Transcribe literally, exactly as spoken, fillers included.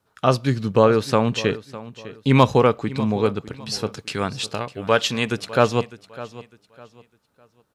Аз бих добавил само, че има хора, които могат да приписват такива неща, обаче не да ти казват